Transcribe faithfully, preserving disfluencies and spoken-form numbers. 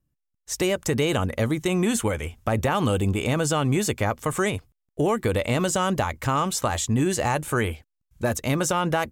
Stay up to date on everything newsworthy by downloading the Amazon Music app for free or go to amazon.com slash news ad free. That's amazon.com